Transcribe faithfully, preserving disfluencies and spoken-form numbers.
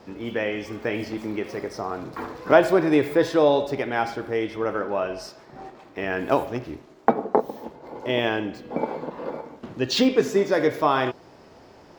and eBays and things you can get tickets on. But I just went to the official Ticketmaster page, whatever it was, and oh, thank you. And the cheapest seats I could find